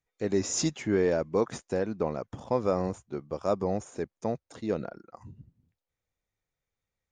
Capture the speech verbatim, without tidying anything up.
Elle est située à Boxtel dans la province de Brabant-Septentrional.